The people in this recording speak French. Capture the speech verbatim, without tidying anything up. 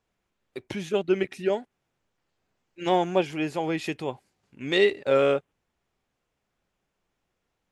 Plusieurs de mes clients? Non, moi je voulais les envoyer chez toi. Mais, heu